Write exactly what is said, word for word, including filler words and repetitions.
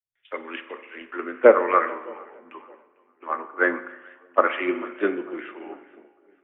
estamos dispostos a implementar ao largo do, do, do ano que ven para seguir mantendo pois, o,